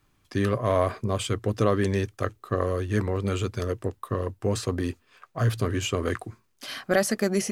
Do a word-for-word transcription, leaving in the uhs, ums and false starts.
štýl a naše potraviny, tak je možné, že ten lepok pôsobí aj v tom vyššom veku. Vraj sa kedysi